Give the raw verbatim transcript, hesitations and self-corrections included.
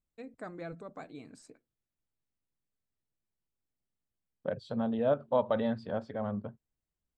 eh, cambiar tu apariencia. Personalidad o apariencia, básicamente.